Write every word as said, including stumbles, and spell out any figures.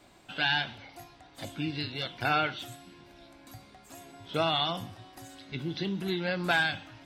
That appeases your thirst. So, if you simply remember